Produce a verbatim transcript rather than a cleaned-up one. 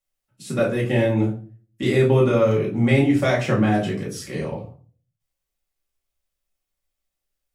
so that they can be able to manufacture magic at scale.